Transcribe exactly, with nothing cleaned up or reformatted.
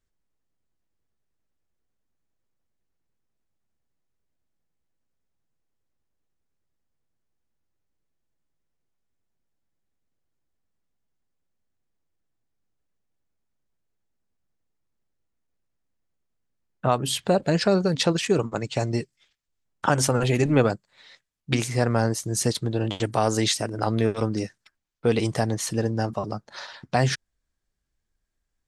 Abi süper. Ben şu an zaten çalışıyorum. Hani kendi hani sana şey dedim ya ben bilgisayar mühendisliğini seçmeden önce bazı işlerden anlıyorum diye. Böyle internet sitelerinden falan. Ben